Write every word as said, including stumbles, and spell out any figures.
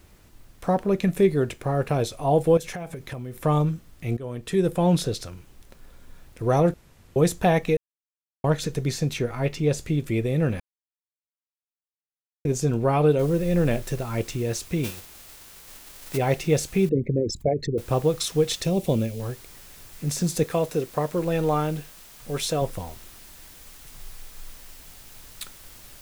Properly configured to prioritize all voice traffic coming from and going to the phone system. The router voice packet marks it to be sent to your I T S P via the internet. It is then routed over the internet to the I T S P. The I T S P then connects back to the public switch telephone network and sends the call to the proper landline or cell phone.